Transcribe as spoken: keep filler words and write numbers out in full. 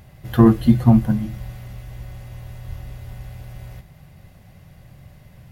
Turkey Company.